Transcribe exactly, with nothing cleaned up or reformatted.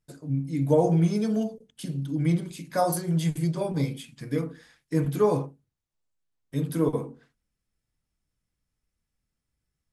igual o mínimo que o mínimo que causa individualmente, entendeu? Entrou? Entrou.